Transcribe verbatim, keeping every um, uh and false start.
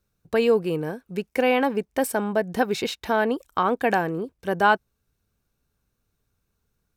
उपयोगेन विक्रयणवित्तसम्बद्धविशिष्टानि आँकडानि प्रदा